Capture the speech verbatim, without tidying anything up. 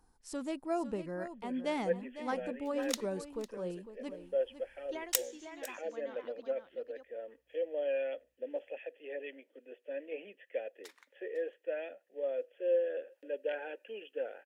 So they grow bigger, and then, like the boy who grows quickly, the Claro que sí, señora. Bueno, lo que yo, lo que yo... فيما لمصلحتها ريمي كردستانية هيت كاتي تسئستا وتلداها توجدا